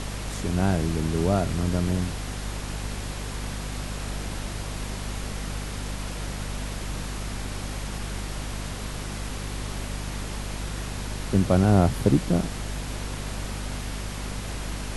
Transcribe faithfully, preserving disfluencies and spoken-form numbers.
del lugar, ¿no? También. Empanada frita.